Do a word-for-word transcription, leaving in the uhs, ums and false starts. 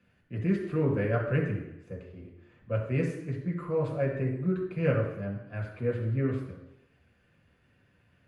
"It is true they are pretty," said he, "but this is because I take good care of them and scarcely use them."